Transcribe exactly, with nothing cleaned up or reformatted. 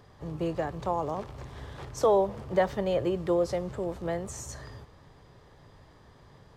big and taller. So definitely those improvements